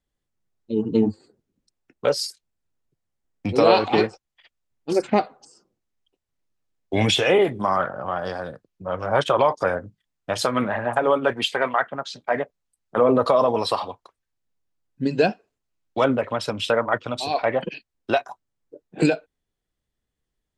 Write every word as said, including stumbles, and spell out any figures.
م- م. بس انت لا، رايك ايه؟ ع- عندك حق. ومش عيب، مع, مع يعني ما ما لهاش علاقه يعني. يعني مثلا هل والدك بيشتغل معاك في نفس الحاجه؟ هل والدك اقرب ولا صاحبك؟ مين ده؟ والدك مثلا بيشتغل معاك في نفس اه. الحاجه؟ لا. لا.